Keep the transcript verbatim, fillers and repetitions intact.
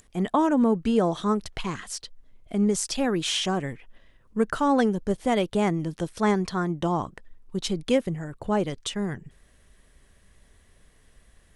An automobile honked past, and Miss Terry shuddered, recalling the pathetic end of the Flanton dog, which had given her quite a turn.